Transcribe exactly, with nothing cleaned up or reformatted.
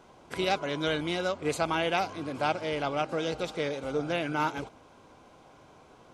Perdiéndole el miedo y de esa manera intentar elaborar proyectos que redunden en una